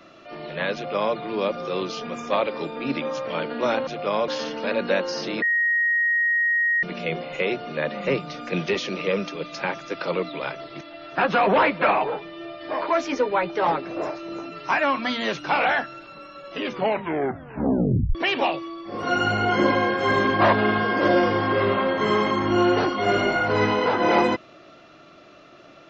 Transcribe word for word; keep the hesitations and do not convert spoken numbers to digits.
And as the dog grew up, those methodical beatings by Blatt, the dogs planted that seed, became hate, and that hate conditioned him to attack the color black. That's a white dog. Of course he's a white dog. I don't mean his color. He's called people.